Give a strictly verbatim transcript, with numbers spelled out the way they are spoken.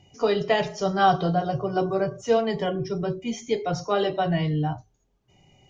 È il terzo nato dalla collaborazione tra Lucio Battisti e Pasquale Panella.